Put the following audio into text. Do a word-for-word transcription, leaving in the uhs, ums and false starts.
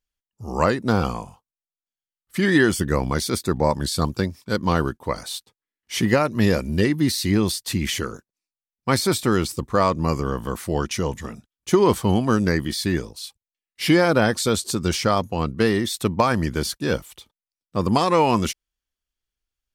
right now. A few years ago, my sister bought me something at my request. She got me a Navy SEALs t-shirt. My sister is the proud mother of her four children, two of whom are Navy SEALs. She had access to the shop on base to buy me this gift. Now, the motto on the